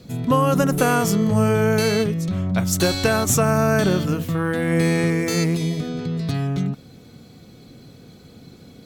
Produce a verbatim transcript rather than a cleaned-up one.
more than a thousand words. I've stepped outside of the frame.